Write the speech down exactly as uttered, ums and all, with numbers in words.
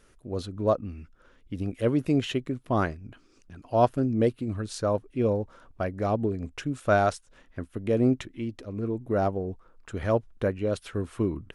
was a glutton, eating everything she could find, and often making herself ill by gobbling too fast and forgetting to eat a little gravel to help digest her food.